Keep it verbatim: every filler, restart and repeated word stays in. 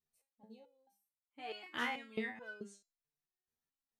Hey, I am your host.